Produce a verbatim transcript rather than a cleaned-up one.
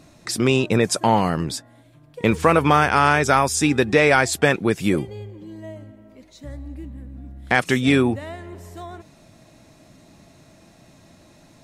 me in its arms. In front of my eyes, I'll see the day I spent with you. After you,